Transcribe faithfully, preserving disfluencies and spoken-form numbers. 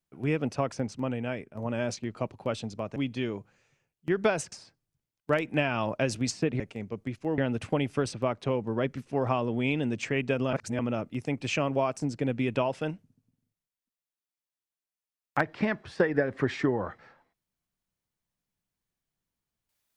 We haven't talked since Monday night. I want to ask you a couple questions about that. We do. Your best right now as we sit here, but before we're on the twenty-first of October, right before Halloween and the trade deadline is coming up, you think Deshaun Watson's going to be a Dolphin? I can't say that for sure.